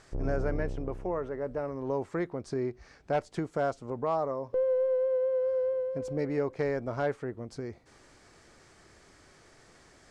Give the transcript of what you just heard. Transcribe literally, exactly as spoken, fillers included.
And as I mentioned before, as I got down in the low frequency, that's too fast a vibrato. It's maybe okay in the high frequency.